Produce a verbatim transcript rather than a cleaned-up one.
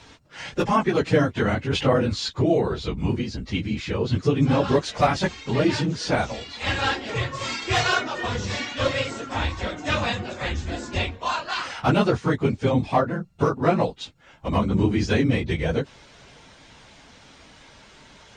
The popular character actor starred in scores of movies and T V shows, including Mel Brooks' classic Blazing Saddles. Another frequent film partner, Burt Reynolds. Among the movies they made together,